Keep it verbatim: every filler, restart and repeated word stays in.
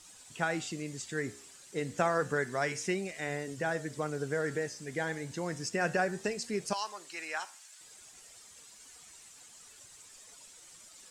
industry in thoroughbred racing, and David's one of the very best in the game, and he joins us now. David, thanks for your time on Giddy Up.